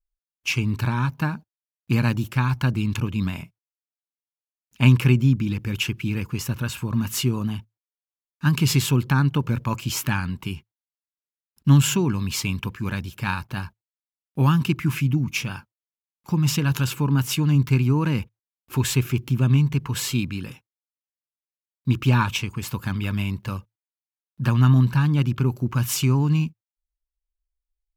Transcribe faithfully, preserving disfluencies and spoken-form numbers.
centrata e radicata dentro di me. È incredibile percepire questa trasformazione, anche se soltanto per pochi istanti. Non solo mi sento più radicata, ho anche più fiducia, come se la trasformazione interiore fosse effettivamente possibile. Mi piace questo cambiamento. Da una montagna di preoccupazioni